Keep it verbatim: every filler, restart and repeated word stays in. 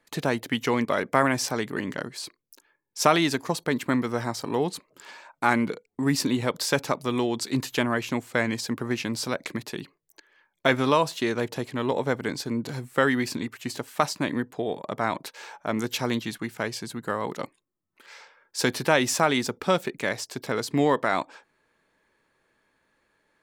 today to be joined by Baroness Sally Greengose. Sally is a crossbench member of the House of Lords and recently helped set up the Lords Intergenerational Fairness and Provision Select Committee. Over the last year, they've taken a lot of evidence and have very recently produced a fascinating report about um, the challenges we face as we grow older. So today, Sally is a perfect guest to tell us more about